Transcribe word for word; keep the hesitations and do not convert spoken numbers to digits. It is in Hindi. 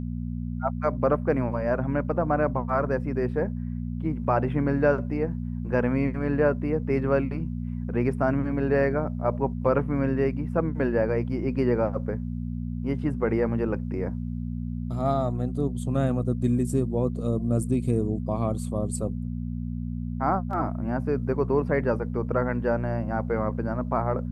आपका बर्फ का नहीं हुआ यार, हमें पता हमारा भारत ऐसी देश है कि बारिश भी मिल जाती है, गर्मी भी मिल जाती है तेज वाली, रेगिस्तान भी मिल जाएगा आपको, बर्फ भी मिल जाएगी, सब मिल जाएगा एक ही एक ही जगह पे। ये चीज़ बढ़िया मुझे लगती है। हाँ मैंने तो सुना है, मतलब दिल्ली से बहुत अ, नजदीक है वो पहाड़ वहाड़ सब। हाँ हाँ, यहाँ से देखो दो साइड जा सकते हो, उत्तराखंड जाना है यहाँ पे वहाँ पे जाना, पहाड़